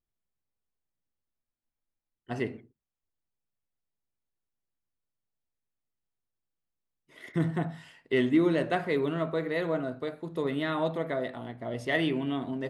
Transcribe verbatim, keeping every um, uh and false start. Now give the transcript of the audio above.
Así. El Dibu le ataja y uno no puede creer. Bueno, después justo venía otro a, cabe- a cabecear y uno, un